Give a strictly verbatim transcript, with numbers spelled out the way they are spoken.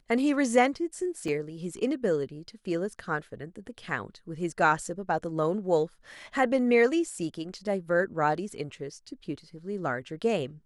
and he resented sincerely his inability to feel as confident that the Count, with his gossip about the lone wolf, had been merely seeking to divert Roddy's interest to putatively larger game.